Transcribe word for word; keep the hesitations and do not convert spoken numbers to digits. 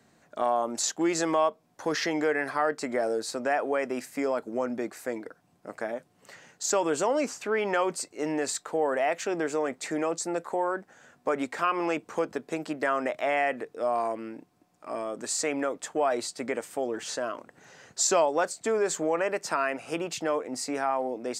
Um, squeeze them up, pushing good and hard together, so that way they feel like one big finger, okay? So there's only three notes in this chord. Actually, there's only two notes in the chord, but you commonly put the pinky down to add um, uh, the same note twice to get a fuller sound. So let's do this one at a time, hit each note, and see how they